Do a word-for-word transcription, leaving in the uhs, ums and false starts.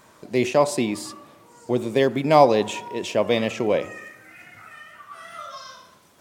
they shall cease. Whether there be knowledge, it shall vanish away.